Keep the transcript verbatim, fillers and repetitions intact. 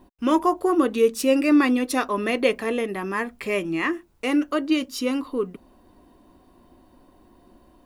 Moko kuom odiechienge ma nyocha omed e kalenda mar Kenya en odiechieng Huduma.